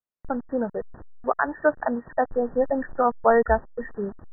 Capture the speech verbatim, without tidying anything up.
von Czernowitz, wo Anschluss an die Strecke Heringsdorf–Wolgast besteht.